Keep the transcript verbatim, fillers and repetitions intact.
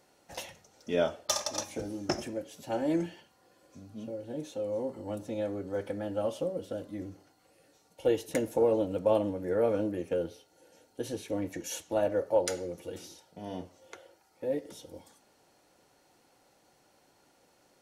Yeah. Not sure too much time, mm-hmm. sort of thing. So one thing I would recommend also is that you place tin foil in the bottom of your oven, because this is going to splatter all over the place. Mm. Okay, so